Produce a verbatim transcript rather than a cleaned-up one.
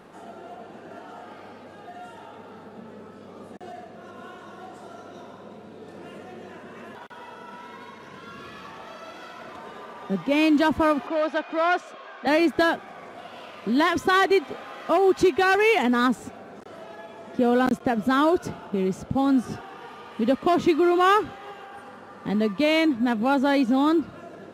Again, Jafar, of course, across. There is the left-sided Ouchigari, and as Keolan steps out, he responds with a Koshiguruma. And again, Navraza is on.